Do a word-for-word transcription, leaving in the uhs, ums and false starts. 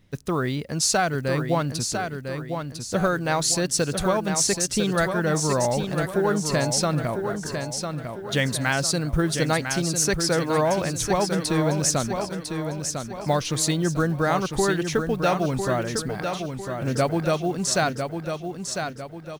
three and Saturday one to Saturday one to The herd now sits at a twelve and sixteen record overall and a four and ten Sun Belt record. James Madison improves to nineteen and six overall and twelve and two in the Sun Belt. Marshall senior Bryn Brown recorded a triple double in Friday's match and a double double in Saturday.